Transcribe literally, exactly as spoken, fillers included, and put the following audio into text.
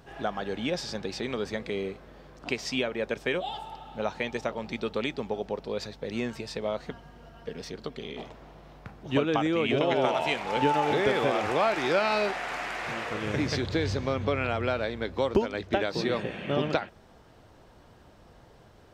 la mayoría, sesenta y seis, nos decían que, que sí habría tercero. La gente está con Tito Tolito, un poco por toda esa experiencia, ese bagaje, pero es cierto que... Yo les digo, yo, que están haciendo, ¿eh? Yo no veo ¡qué barbaridad! Y si ustedes se ponen a hablar, ahí me cortan Punta la inspiración. No, no.